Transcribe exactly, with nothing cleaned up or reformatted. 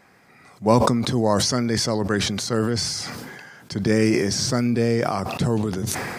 Welcome to our Sunday celebration service. Today is Sunday, October the